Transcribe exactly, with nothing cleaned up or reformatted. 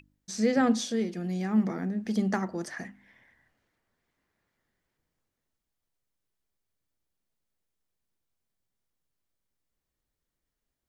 实际上吃也就那样吧，那毕竟大锅菜。